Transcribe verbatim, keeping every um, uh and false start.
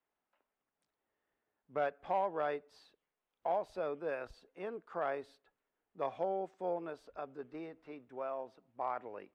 But Paul writes also this, in Christ the whole fullness of the deity dwells bodily.